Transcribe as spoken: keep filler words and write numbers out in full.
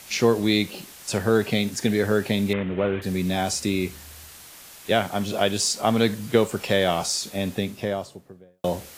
short week. It's a hurricane. It's going to be a hurricane game. The weather's going to be nasty. Yeah, I'm just, I just, I'm going to go for chaos and think chaos will prevail.